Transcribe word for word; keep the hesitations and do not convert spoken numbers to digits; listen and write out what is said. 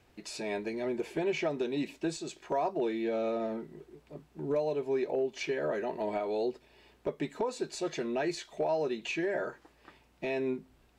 sanding. I mean, the finish underneath, this is probably uh, a relatively old chair. I don't know how old, but because it's such a nice quality chair, and